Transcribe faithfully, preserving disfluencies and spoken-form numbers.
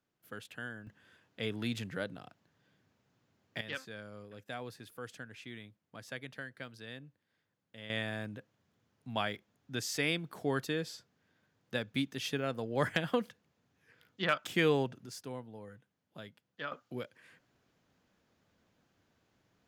first turn a Legion Dreadnought. And yep. so, like, that was his first turn of shooting. My second turn comes in, and my the same Cortis that beat the shit out of the Warhound yeah. killed the Stormlord. Like, yep. wh-